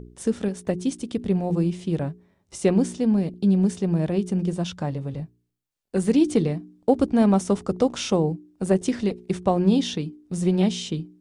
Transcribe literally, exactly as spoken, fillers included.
Цифры статистики прямого эфира, все мыслимые и немыслимые рейтинги зашкаливали. Зрители, опытная массовка ток-шоу, затихли и в полнейшей, в звенящей,